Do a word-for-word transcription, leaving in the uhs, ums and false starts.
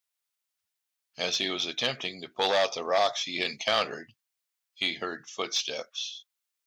As he was attempting to pull out the rocks he encountered, he heard footsteps.